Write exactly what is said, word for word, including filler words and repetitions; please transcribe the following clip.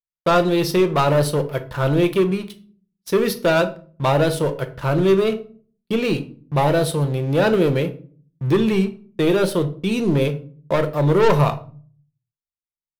सतानवे से बारह सौ अट्ठानवे के बीच, सिविस्तान बारह सौ अट्ठानवे में, किली बारह सौ निन्यानवे में, दिल्ली तेरह सौ तीन में और अमरोहा